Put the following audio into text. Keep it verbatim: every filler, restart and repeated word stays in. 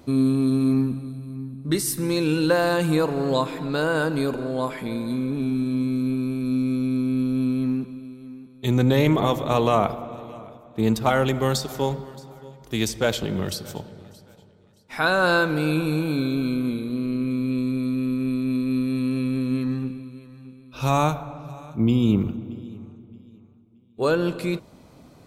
بسم الله الرحمن الرحيم. In the name of Allah, the entirely merciful, the especially merciful. Hamim. Ha Mim.